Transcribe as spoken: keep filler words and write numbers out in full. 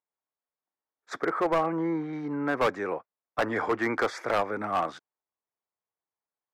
Sprchování jí nevadilo, ani hodinka strávená